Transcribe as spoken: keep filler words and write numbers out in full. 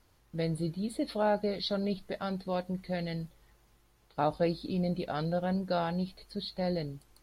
Wenn Sie diese Frage schon nicht beantworten können, brauche ich Ihnen die anderen gar nicht zu stellen.